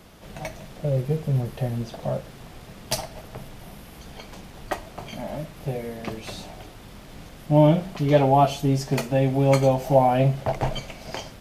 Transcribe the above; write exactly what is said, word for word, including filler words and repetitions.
Probably a good thing we're tearing this apart. Alright, there's one. You gotta watch these because they will go flying.